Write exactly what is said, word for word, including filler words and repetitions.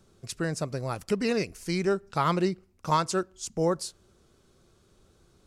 Experience something live. Could be anything. Theater, comedy, concert, sports.